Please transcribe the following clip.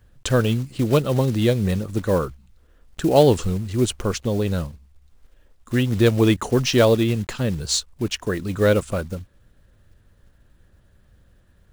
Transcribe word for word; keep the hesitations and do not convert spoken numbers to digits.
Turning, he went among the young men of the guard, to all of whom he was personally known, greeting them with a cordiality and kindness which greatly gratified them.